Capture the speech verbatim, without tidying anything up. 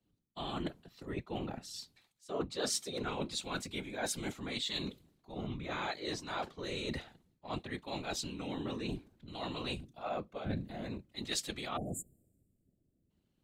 on three congas. So just, you know, just wanted to give you guys some information. Cumbia is not played on three congas normally, normally, uh, but, and, and just to be honest,